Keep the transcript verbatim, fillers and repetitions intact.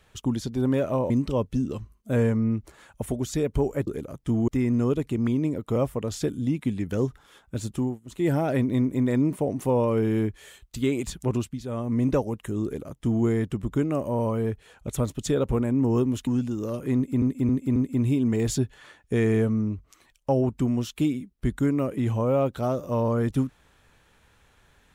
skulle så det der med at mindre bidder øhm, og fokusere på, at eller du, det er noget, der giver mening at gøre for dig selv ligegyldigt hvad. Altså du måske har en, en, en anden form for øh, diæt, hvor du spiser mindre rødt kød, eller du, øh, du begynder at, øh, at transportere dig på en anden måde, måske udleder en, en, en, en, en hel masse, øh, og du måske begynder i højere grad, og øh, du